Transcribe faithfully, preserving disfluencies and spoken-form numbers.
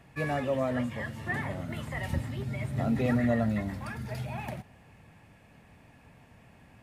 Ginagawa lang po. Uh, antena na lang yun.